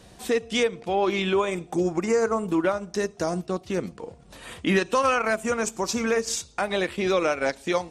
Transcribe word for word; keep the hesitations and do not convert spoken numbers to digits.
hace tiempo y lo encubrieron durante tanto tiempo. Y de todas las reacciones posibles han elegido la reacción